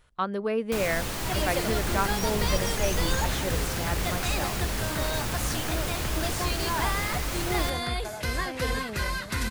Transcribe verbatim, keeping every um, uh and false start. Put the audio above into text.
On the way there, if I could have gotten hold of an Asagi, I should have stabbed myself.